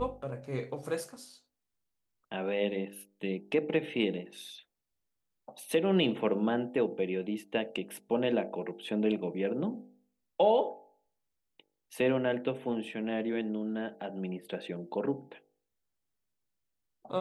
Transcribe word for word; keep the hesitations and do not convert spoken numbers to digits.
para que ofrezcas. A ver, este, ¿qué prefieres? ¿Ser un informante o periodista que expone la corrupción del gobierno o ser un alto funcionario en una administración corrupta?